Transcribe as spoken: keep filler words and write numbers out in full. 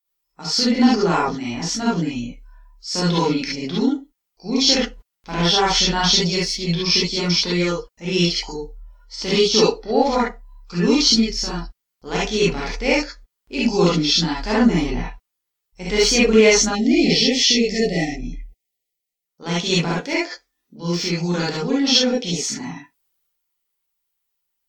особенно главные, основные. Садовник Ведун, кучер, поражавший наши детские души тем, что ел редьку, старичок-повар, ключница, лакей Бартек и горничная Корнеля. Это все были основные, жившие годами. Лакей Бартек был фигура довольно живописная.